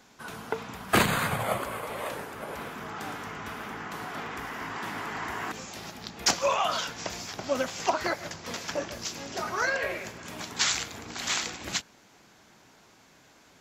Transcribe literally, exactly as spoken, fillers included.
Motherfucker! Get ready!